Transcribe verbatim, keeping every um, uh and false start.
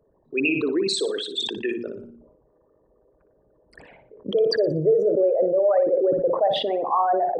We need the resources to do them. Gates was visibly annoyed with the questioning on